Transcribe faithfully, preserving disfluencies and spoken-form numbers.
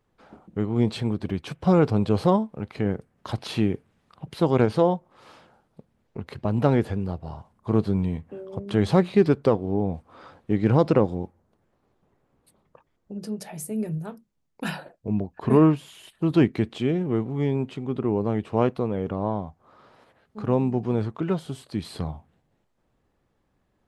외국인 친구들이 추판을 던져서 이렇게 같이 합석을 해서 이렇게 만당이 됐나 봐. 그러더니 갑자기 음, 사귀게 됐다고 얘기를 하더라고. 엄청 잘생겼나? 어, 뭐 그럴 수도 있겠지. 외국인 친구들을 워낙에 좋아했던 애라 그런 음, 부분에서 끌렸을 수도 있어.